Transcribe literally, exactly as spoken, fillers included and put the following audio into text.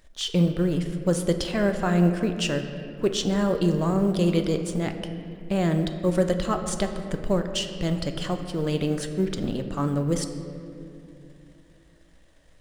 In brief, was the terrifying creature, which now elongated its neck, and, over the top step of the porch, bent a calculating scrutiny upon the wist-